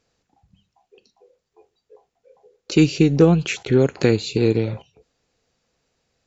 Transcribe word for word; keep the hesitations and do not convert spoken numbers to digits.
тихий дон четвертая серия